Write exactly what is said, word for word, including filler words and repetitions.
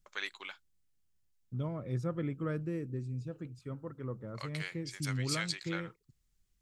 película. No, esa película es de, de ciencia ficción porque lo que hacen Ok, es que ciencia ficción, simulan sí, que claro.